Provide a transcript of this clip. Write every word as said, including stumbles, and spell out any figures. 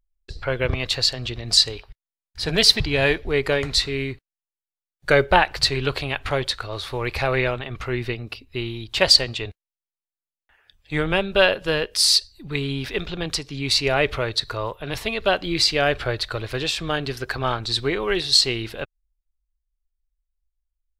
programming a chess engine in C. So in this video we're going to go back to looking at protocols before we carry on improving the chess engine. You remember that we've implemented the U C I protocol, and the thing about the U C I protocol, if I just remind you of the commands, is we always receive a